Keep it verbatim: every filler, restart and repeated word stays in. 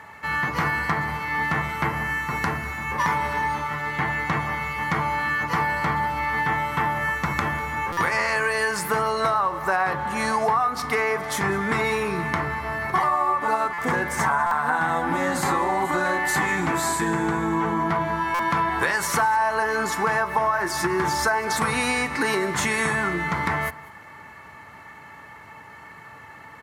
Where is the love that you once gave to me? Oh, but the time is over too soon. There's silence where voices sang sweetly in tune.